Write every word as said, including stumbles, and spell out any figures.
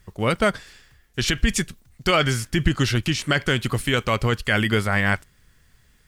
voltak, és egy picit, tudod, ez tipikus, hogy kicsit megtanítjuk a fiatalt, hogy kell igazán ját.